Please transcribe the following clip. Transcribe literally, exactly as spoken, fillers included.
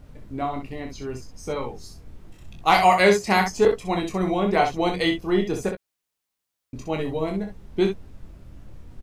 non-cancerous cells. I R S tax tip twenty twenty-one dash one eighty-three to twenty-one.